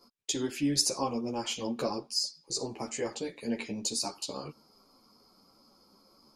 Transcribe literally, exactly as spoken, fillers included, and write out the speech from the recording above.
To refuse to honor the national gods was unpatriotic and akin to sabotage.